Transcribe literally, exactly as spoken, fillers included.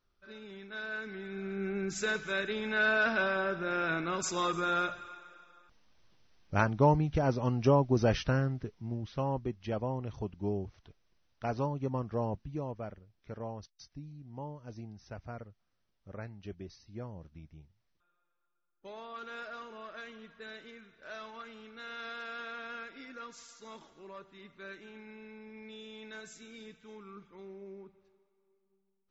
من سفرنا هذا نصبا. و هنگامی که از آنجا گذشتند موسی به جوان خود گفت غذایمان را بیاور که راستی ما از این سفر رنج بسیار دیدیم. قال أرأيت إذ أوينا إلى الصخرة فإني نسيت الحوت.